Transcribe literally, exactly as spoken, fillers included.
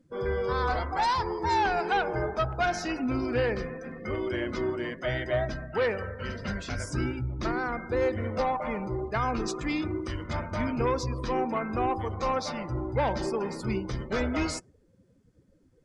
But she's moody, moody, moody, baby. Well, you should see my baby walking down the street. You know she's from a Norfolk, cause she walks so sweet. When you